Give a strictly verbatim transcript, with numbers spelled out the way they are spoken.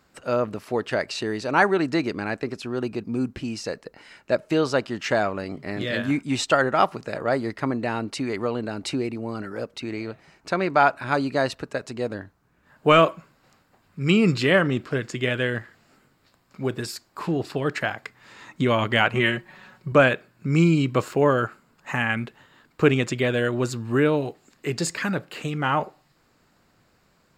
of the four-track series, and I really dig it, man. I think it's a really good mood piece that that feels like you're traveling, and, yeah. and you, you started off with that, right? You're coming down two, rolling down two eighty-one or up two eighty-one. Tell me about how you guys put that together. Well, me and Jeremy put it together with this cool four-track you all got here, but me beforehand putting it together was real. It just kind of came out